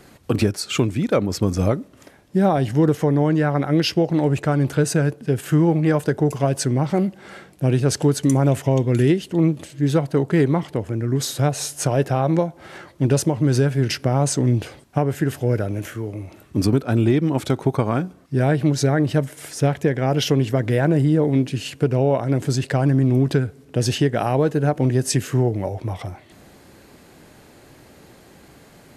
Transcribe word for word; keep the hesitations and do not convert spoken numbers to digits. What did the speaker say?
Und jetzt schon wieder, muss man sagen? Ja, ich wurde vor neun Jahren angesprochen, ob ich kein Interesse hätte, Führung hier auf der Kokerei zu machen. Da hatte ich das kurz mit meiner Frau überlegt und die sagte, okay, mach doch, wenn du Lust hast, Zeit haben wir. Und das macht mir sehr viel Spaß und habe viel Freude an den Führungen. Und somit ein Leben auf der Kokerei? Ja, ich muss sagen, ich habe, sagte ja gerade schon, ich war gerne hier und ich bedauere an und für sich keine Minute, dass ich hier gearbeitet habe und jetzt die Führung auch mache.